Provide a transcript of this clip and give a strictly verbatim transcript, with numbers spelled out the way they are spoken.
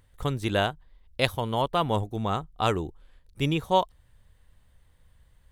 খন জিলা এশ নটা মহকুমা আৰু তিনিশ